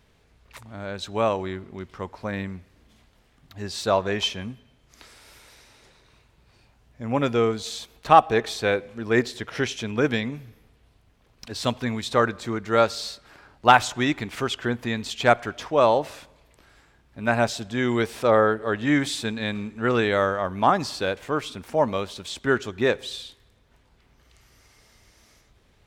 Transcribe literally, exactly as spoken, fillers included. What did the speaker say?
uh, as well. We, we proclaim his salvation. And one of those topics that relates to Christian living is something we started to address last week in First Corinthians chapter twelve, and that has to do with our, our use and, and really our, our mindset, first and foremost, of spiritual gifts.